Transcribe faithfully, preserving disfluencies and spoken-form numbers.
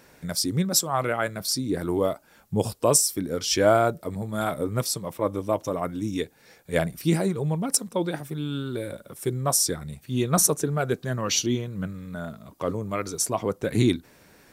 النفسية. مين مسؤول عن الرعاية النفسية؟ هل هو مختص في الإرشاد أم هم نفسهم أفراد الضابطة العدلية؟ يعني في هاي الأمور ما تم توضيحها في في النص. يعني في نصة المادة اثنين وعشرين من قانون مراكز الإصلاح والتأهيل